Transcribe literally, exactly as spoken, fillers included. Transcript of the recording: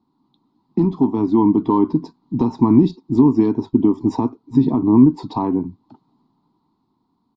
Introversion bedeutet, dass man nicht so sehr das Bedürfnis hat, sich anderen mitzuteilen.